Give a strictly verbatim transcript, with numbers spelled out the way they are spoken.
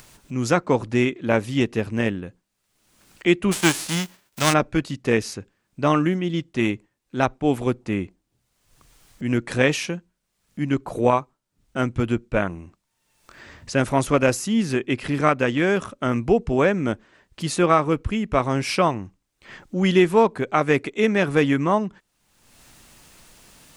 nous accorder la vie éternelle. Et tout ceci dans la petitesse, dans l'humilité, la pauvreté. Une crèche, une croix, un peu de pain. Saint François d'Assise écrira d'ailleurs un beau poème qui sera repris par un chant, où il évoque avec émerveillement